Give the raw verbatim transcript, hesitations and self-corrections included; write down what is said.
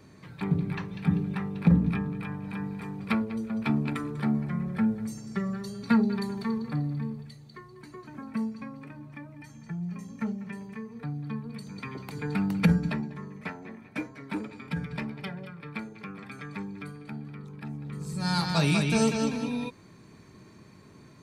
Dạ bảy tư